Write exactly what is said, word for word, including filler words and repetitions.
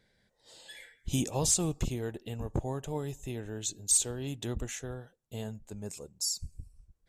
He also appeared in repertory theatres in Surrey, Derbyshire and the Midlands.